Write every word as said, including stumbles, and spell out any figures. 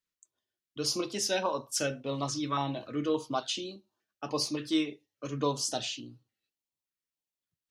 Do smrti svého otce byl nazýván Rudolf mladší a po smrti Rudolf starší.